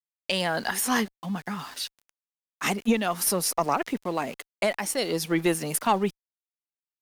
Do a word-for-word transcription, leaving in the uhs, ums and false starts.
And I was like, oh my gosh. I, you know, so a lot of people are like, and I said it's revisiting. It's called re-